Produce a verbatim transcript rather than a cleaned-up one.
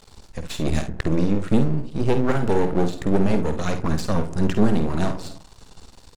If she had believed me, he had rather it was to a neighbor like myself than to anyone else.